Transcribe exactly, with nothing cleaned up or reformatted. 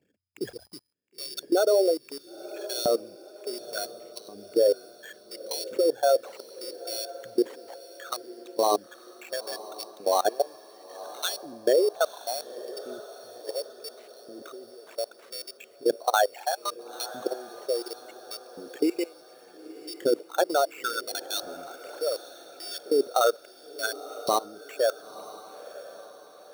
Not only do we have feedback from Dave, we also have this is coming from Kevin Lyon. I may have already said this in previous episodes. If I haven't, I'm going to say it repeating because I'm not sure if I have. So, here's our feedback from Kevin.